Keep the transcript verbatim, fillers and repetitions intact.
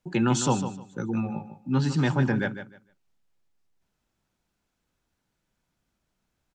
que no son. O sea, como, no sé si me dejo entender.